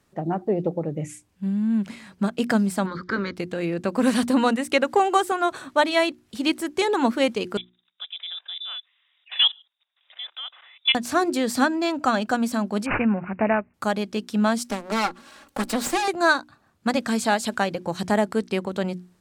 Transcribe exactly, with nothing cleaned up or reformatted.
だなというところです。うん、まあ、伊上さんも含めてというところだと思うんですけど、今後その割合比率っていうのも増えていく。さんじゅうさんねんかん伊上さんご自身も働かれてきましたが、こう女性がまで会社社会でこう働くっていうことに